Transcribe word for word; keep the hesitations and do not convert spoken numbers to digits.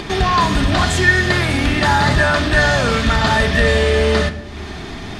What you need, I don't know, my dear.